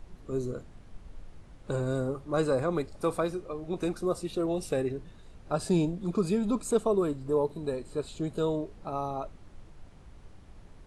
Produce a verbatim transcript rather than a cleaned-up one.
Pois é. Aham, mas é, realmente, então faz algum tempo que você não assiste alguma série, né? Assim, inclusive do que você falou aí de The Walking Dead. Você assistiu então a